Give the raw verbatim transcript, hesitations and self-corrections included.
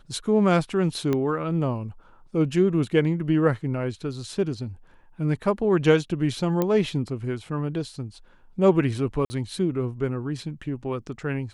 The schoolmaster and Sue were unknown, though Jude was getting to be recognized as a citizen, and the couple were judged to be some relations of his from a distance, nobody supposing Sue to have been a recent pupil at the training